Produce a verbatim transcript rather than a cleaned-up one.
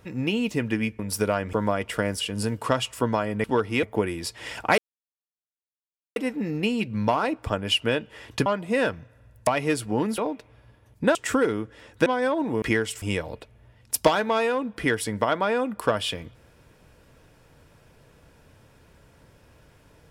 need him to be wounds that I'm for my transgressions and crushed for my iniquities. I didn't need my punishment to be on him. By his wounds healed? No, it's true that my own wound pierced healed. It's by my own piercing, by my own crushing.